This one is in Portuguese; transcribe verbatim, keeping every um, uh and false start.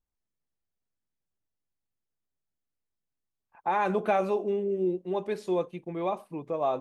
Ah, no caso, um, uma pessoa que comeu a fruta lá.